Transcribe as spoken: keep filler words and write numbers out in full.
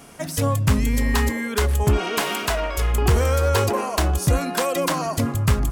So beautiful.